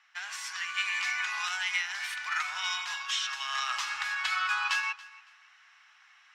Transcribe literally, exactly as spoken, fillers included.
Счастливая в прошлом.